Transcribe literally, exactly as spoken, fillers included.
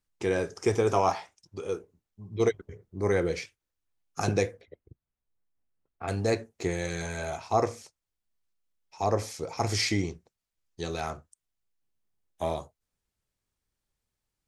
كده كده تلاتة واحد. دور دور يا باشا. عندك عندك آه، حرف حرف حرف الشين. يلا يا عم. اه.